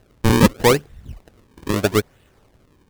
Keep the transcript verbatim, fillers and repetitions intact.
in the place, in the